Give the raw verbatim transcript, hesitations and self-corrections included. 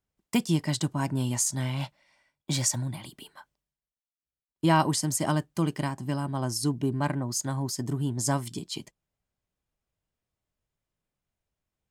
Teď je každopádně jasné, že se mu nelíbím. Já už jsem si ale tolikrát vylámala zuby marnou snahou se druhým zavděčit.